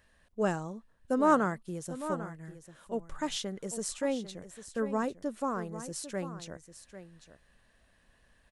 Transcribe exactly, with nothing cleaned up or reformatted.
Well, the monarchy is a foreigner. Oppression is a stranger. The right divine is a stranger.